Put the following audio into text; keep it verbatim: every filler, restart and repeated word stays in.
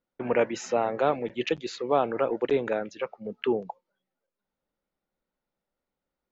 murabisanga mu gice gisobanura uburenganzira ku mutungo